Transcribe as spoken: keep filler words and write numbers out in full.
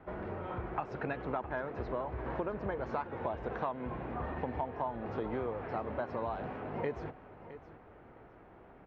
us to connect with our parents as well. For them to make the sacrifice to come from Hong Kong to Europe to have a better life, it's